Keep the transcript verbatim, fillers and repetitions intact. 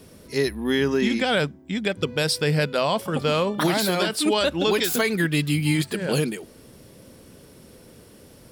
It really... You got a, you got the best they had to offer, though. Which, I know. That's what... Look Which at, finger did you use to yeah. blend it?